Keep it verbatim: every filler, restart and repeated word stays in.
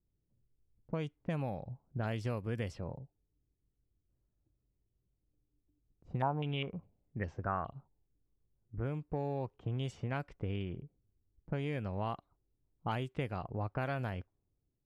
と言っても大丈夫でしょう。ちなみにですが、文法を気にしなくていいというのは相手がわからない